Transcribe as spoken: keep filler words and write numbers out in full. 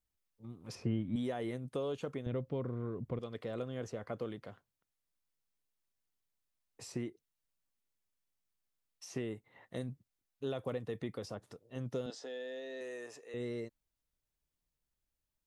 Mm, sí, y ahí en todo Chapinero por, por donde queda la Universidad Católica. Sí, sí, en la cuarenta y pico, exacto. Entonces, eh,